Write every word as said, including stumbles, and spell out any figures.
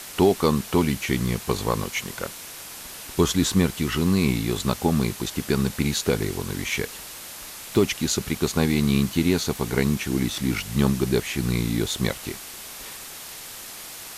током, то лечение позвоночника. После смерти жены ее знакомые постепенно перестали его навещать. Точки соприкосновения интересов ограничивались лишь днем годовщины ее смерти.